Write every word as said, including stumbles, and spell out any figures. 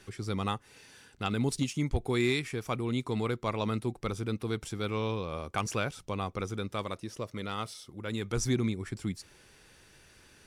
Miloše Zemana. Na nemocničním pokoji šéfa dolní komory parlamentu k prezidentovi přivedl kancléř pana prezidenta Vratislav Mynář, údajně bezvědomý ošetřující.